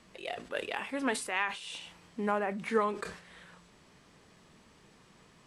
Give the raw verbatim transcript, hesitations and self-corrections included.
But yeah, but yeah, here's my stash. Not that drunk.